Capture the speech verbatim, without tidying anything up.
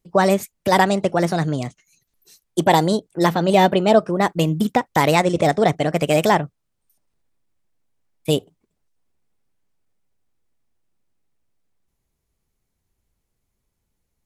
cuáles, claramente cuáles son las mías. Y para mí, la familia va primero que una bendita tarea de literatura. Espero que te quede claro. Sí,